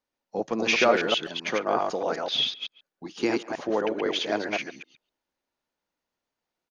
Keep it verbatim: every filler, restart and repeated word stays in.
Open the shutters and turn off the lights. We can't afford to waste energy.